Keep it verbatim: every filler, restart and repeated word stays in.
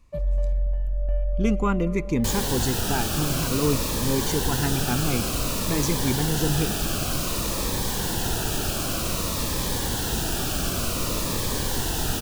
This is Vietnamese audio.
Liên quan đến việc kiểm soát ổ dịch tại thôn Hạ Lôi, nơi chưa qua hai mươi tám ngày, đại diện Ủy ban nhân dân huyện